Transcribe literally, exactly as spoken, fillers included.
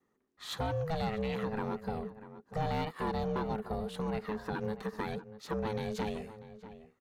Short गलेरनि हाग्रामाखौ गोलेर आरो मागुरखौ संरैखा खालामनो थाखाय सामलायनाय जायो।